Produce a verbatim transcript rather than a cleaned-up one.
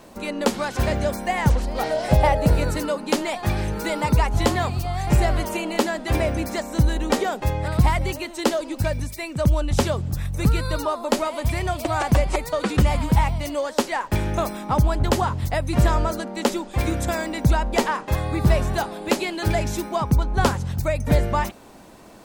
In the rush, cause your style was flush. Had to get to know your neck, then I got your number. seventeen and under, maybe just a little younger. Had to get to know you cause there's things I wanna show you. Forget them other brothers and those lines that they told you, now you acting all shy. Huh, I wonder why. Every time I looked at you, you turned and dropped your eye. We faced up, begin to lace you up with lines. Fragrance by